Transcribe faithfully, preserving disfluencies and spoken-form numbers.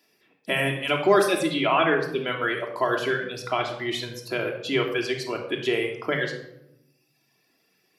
And, and of course, S E G honors the memory of Karcher and his contributions to geophysics with the J. Clingers.